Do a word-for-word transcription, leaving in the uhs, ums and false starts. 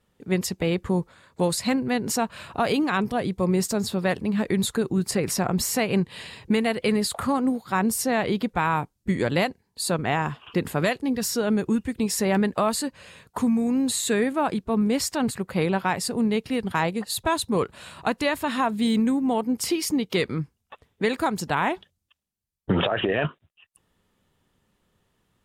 vendt tilbage på vores henvendelser, og ingen andre i borgmesterens forvaltning har ønsket at udtale sig om sagen. Men at N S K nu renser ikke bare By og Land, som er den forvaltning, der sidder med udbygningssager, men også kommunens server i borgmesterens lokaler rejser unægteligt en række spørgsmål. Og derfor har vi nu Morten Thiesen igennem. Velkommen til dig. Tak skal I have.